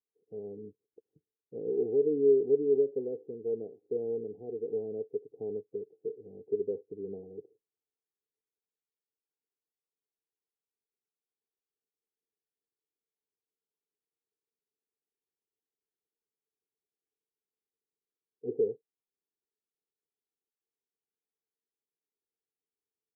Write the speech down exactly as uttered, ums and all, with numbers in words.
Um, uh, what are your what are your recollections on that film, and how does it line up with the comic books, uh, to the best of your knowledge? Okay.